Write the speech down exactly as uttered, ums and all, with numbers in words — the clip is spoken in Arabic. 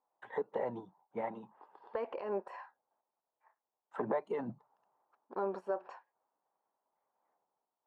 في الحتة أني يعني باك اند. في الباك اند بالظبط.